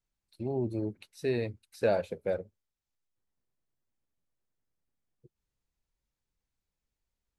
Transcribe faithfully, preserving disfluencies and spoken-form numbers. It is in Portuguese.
Tudo. O que você, o que você acha, cara?